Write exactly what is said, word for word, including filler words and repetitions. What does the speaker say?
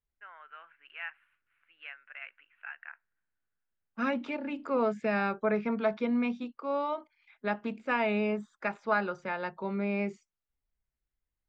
No, dos días siempre hay pizza acá. Ay, qué rico. O sea, por ejemplo, aquí en México la pizza es casual, o sea, la comes